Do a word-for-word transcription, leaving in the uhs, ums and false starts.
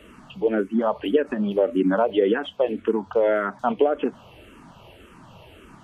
Bună ziua prietenilor din Radio Iași, pentru că îmi place